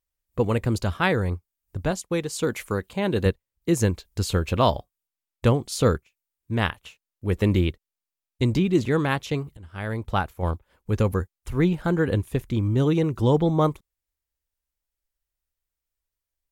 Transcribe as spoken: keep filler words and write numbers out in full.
But when it comes to hiring, the best way to search for a candidate isn't to search at all. Don't search, match with Indeed. Indeed is your matching and hiring platform with over three hundred fifty million global monthly